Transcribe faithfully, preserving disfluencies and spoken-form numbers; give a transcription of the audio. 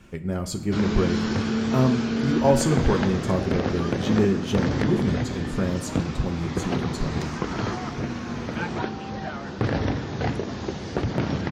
right now, so give me a break. Um, you also importantly talk about the Gilets Jaunes movement in France in twenty eighteen and twenty.